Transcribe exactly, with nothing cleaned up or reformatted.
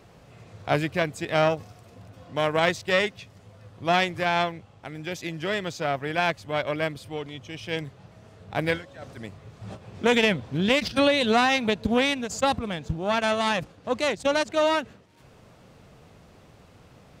As you can tell, my rice cake, lying down and just enjoying myself, relaxed by Olymp Sport Nutrition, and they look after me. Look at him, literally lying between the supplements. What a life. Okay, so let's go on.